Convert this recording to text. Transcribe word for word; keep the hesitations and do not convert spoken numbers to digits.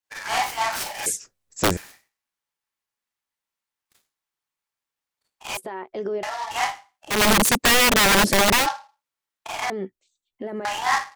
Sí. Está el gobierno mundial, el ejército de revolución, la marina.